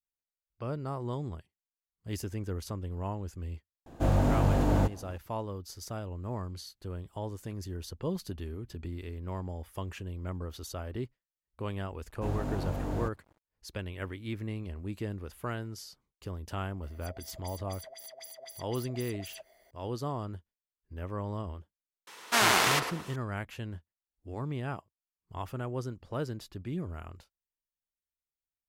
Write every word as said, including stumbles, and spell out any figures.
but not lonely. I used to think there was something wrong with me. Throughout my twenties, I followed societal norms, doing all the things you're supposed to do to be a normal, functioning member of society, going out with coworkers after work, spending every evening and weekend with friends, killing time with vapid small talk. Always engaged, always on, never alone. The constant interaction wore me out. Often I wasn't pleasant to be around.